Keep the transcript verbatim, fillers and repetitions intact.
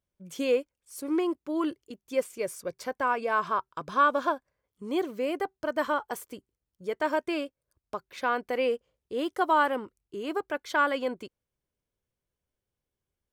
ध्ये swimming pool इत्यस्य स्वच्छतायाः अभावः निर्वेदप्रदः अस्ति, यतः ते पक्षान्तरे एकवारम् एव प्रक्षालयन्ति।